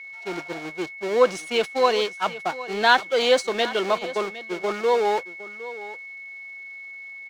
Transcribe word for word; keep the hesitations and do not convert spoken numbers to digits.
le brevet to di se fore abba na to yeso meddol mako gol gollowo